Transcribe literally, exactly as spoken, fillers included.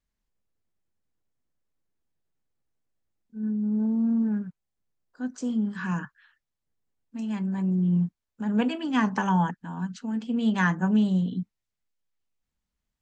อืมก็จริงค่ะไม่งั้นมันมันไม่ได้มีงานตลอดเนาะช่วงที่มีงานก็มี